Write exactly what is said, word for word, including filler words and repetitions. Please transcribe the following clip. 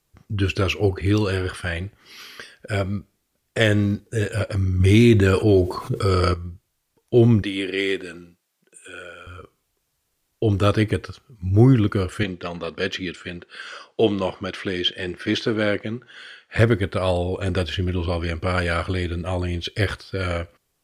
Dus dat is ook heel erg fijn. Um, en uh, mede ook uh, om die reden, uh, omdat ik het moeilijker vind dan dat Betsy het vindt, om nog met vlees en vis te werken, heb ik het al, en dat is inmiddels alweer een paar jaar geleden, al eens echt uh,